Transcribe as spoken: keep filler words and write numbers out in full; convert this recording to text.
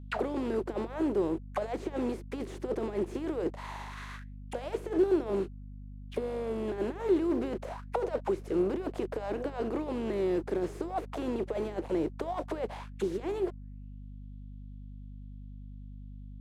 огромную команду, по ночам не спит, что-то монтирует. Но есть одно но. Она любит, ну, допустим, брюки карго, огромные кроссовки, непонятные топы. И я не